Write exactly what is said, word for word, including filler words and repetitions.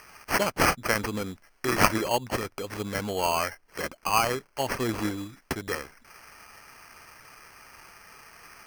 That, gentlemen, is the object of the memoir that I offer you today.